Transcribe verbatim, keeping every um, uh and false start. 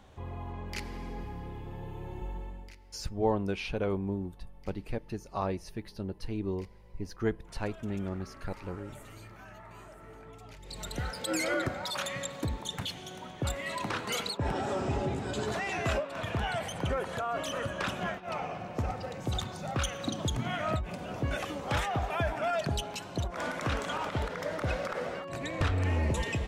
Sworn the shadow moved, but he kept his eyes fixed on the table, his grip tightening on his cutlery.